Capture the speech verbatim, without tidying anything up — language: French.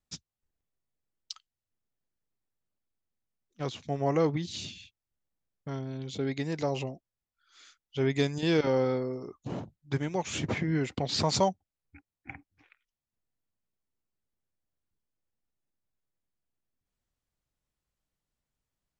À ce moment-là, oui, euh, j'avais gagné de l'argent. J'avais gagné, euh, de mémoire, je sais plus, je pense cinq cents.